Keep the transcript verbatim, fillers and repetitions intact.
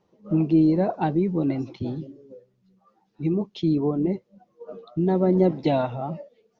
mbwira abibone nti ntimukibone n abanyabyaha